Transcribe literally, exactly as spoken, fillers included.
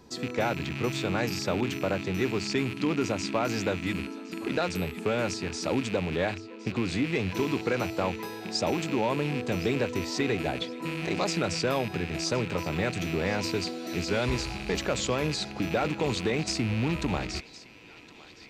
Diversificado de profissionais de saúde para atender você em todas as fases da vida. Cuidados na infância, saúde da mulher, inclusive em todo o pré-natal, saúde do homem e também da terceira idade. Tem vacinação, prevenção e tratamento de doenças, exames, medicações, cuidado com os dentes e muito mais.